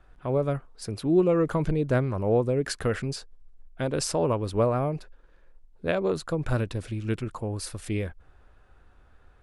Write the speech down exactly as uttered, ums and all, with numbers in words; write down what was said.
However, since Uller accompanied them on all their excursions, and as Sola was well armed, there was comparatively little cause for fear.